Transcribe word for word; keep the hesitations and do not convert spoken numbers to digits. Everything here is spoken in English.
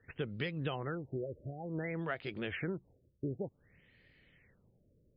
It's a big donor. He has high name recognition.